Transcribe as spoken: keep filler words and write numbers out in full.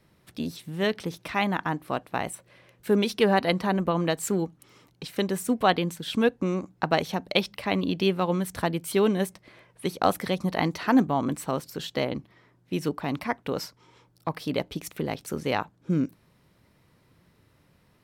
auf die ich wirklich keine Antwort weiß. Für mich gehört ein Tannenbaum dazu. Ich finde es super, den zu schmücken, aber ich habe echt keine Idee, warum es Tradition ist, sich ausgerechnet einen Tannenbaum ins Haus zu stellen. Wieso kein Kaktus? Okay, der piekst vielleicht zu sehr. Hm.